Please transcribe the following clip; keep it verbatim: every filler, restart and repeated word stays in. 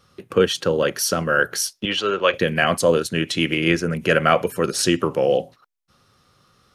pushed till like summer. Cause usually they like to announce all those new T Vs and then get them out before the Super Bowl.